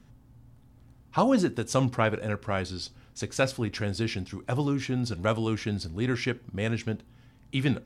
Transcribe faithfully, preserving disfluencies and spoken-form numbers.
How is it that some private enterprises successfully transition through evolutions and revolutions in leadership, management, even